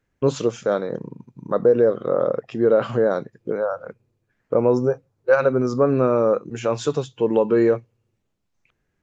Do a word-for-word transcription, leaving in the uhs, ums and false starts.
نصرف يعني مبالغ آه، كبيرة أوي يعني يعني فاهم قصدي؟ يعني بالنسبة لنا مش أنشطة طلابية،